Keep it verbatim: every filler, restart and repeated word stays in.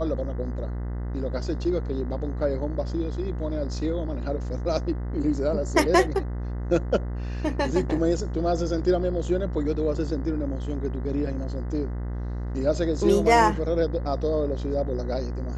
para no comprar. Y lo que hace el chico es que va por un callejón vacío así y pone al ciego a manejar el Ferrari y le dice, dale, acelera. Sí, tú, me dices, tú me haces sentir a mis emociones, pues yo te voy a hacer sentir una emoción que tú querías y no sentir. Y hace que el ciego maneje el Ferrari a, to a toda velocidad por la calle. ¿Te imaginas?